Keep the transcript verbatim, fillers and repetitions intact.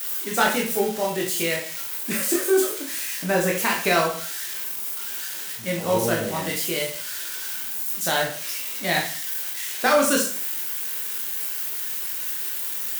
It's like in full bondage here. And there's a cat girl in also oh, yeah. bondage here. So, yeah. That was just...